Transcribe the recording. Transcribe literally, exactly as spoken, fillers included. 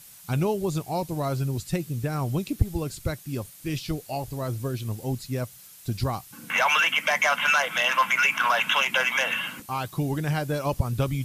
I know it wasn't authorized and it was taken down. When can people expect the official authorized version of O T F to drop? Yeah, I'm gonna leak it back out tonight, man. It's gonna be leaked in like twenty, thirty minutes. All right, cool. We're gonna have that up on W